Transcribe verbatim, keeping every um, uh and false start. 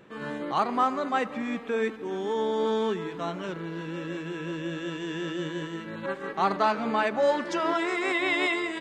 Арманым ай түйт ойғаңыр, ардағым ай болчу